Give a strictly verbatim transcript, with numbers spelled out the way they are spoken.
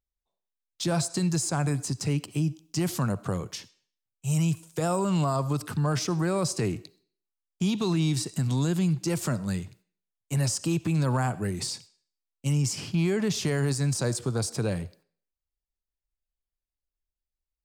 Justin decided to take a different approach, and he fell in love with commercial real estate. He believes in living differently, in escaping the rat race, and he's here to share his insights with us today.